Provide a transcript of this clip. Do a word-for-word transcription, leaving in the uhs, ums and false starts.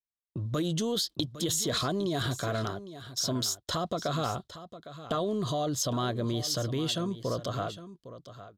बैजूस् इत्यस्य हान्याः कारणात् संस्थापकः टाउन् हाल् समागमे सर्वेषां पुरतः